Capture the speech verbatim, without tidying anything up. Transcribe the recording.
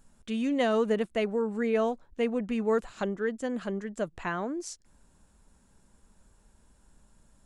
Do you know that if they were real, they would be worth hundreds and hundreds of pounds?